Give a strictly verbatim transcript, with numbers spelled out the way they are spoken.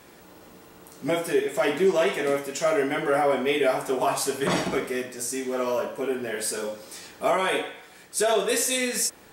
I'm gonna have to, if I do like it, I'll have to try to remember how I made it. I'll have to watch the video again to see what all I put in there. So, alright. So this is